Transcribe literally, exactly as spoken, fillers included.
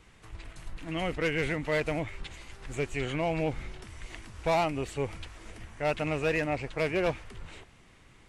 Ну и пробежим по этому затяжному пандусу. Когда-то на заре наших пробегов